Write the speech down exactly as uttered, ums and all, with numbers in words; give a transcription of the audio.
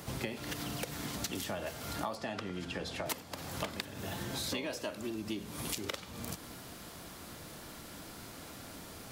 Okay? You try that. I'll stand here, you just try it. Something like that. So you gotta step really deep through it.